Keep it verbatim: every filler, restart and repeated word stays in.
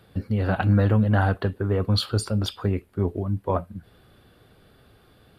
Senden Ihre Anmeldung innerhalb der Bewerbungsfrist an das Projektbüro in Bonn.